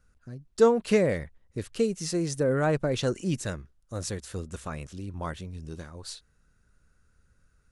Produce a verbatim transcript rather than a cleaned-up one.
I don't care. If Katie says they're ripe, I shall eat them, answered Phil defiantly, marching into the house.